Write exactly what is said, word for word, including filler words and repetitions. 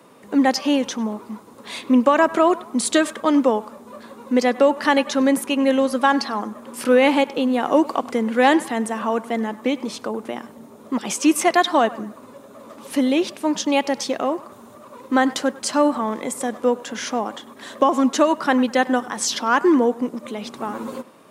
om dat heel te maken. Mijn Butterbrot, een Stift und een boek. Mit dat boek kan ik tenminste gegen de lose Wand hauen. Früher hätt ihn ja auch ob den Röhrenfernseher haut, wenn dat Bild nicht gut wär. Meistens hätt dat holpen. Vielleicht funktioniert dat hier auch. Man tut tohauen ist dat Book zu short. Boven to kann mir dat noch als Schaden moken utlecht waren.